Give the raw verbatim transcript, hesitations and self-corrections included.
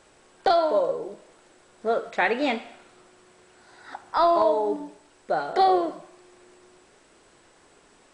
Bo. Look, try it again. Oboe.